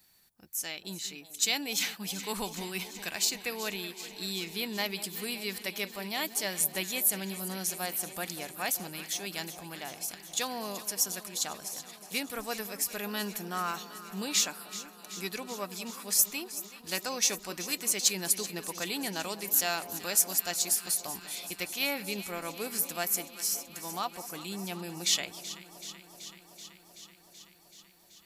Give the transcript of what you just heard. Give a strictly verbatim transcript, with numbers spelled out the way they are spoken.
Це інший вчений, у якого були кращі теорії, і він навіть вивів таке поняття, здається, мені воно називається бар'єр Вайсмана, якщо я не помиляюся. В чому це все заключалося? Він проводив експеримент на мишах, відрубував їм хвости для того, щоб подивитися, чи наступне покоління народиться без хвоста чи з хвостом. І таке він проробив з двадцятьма поколіннями мишей.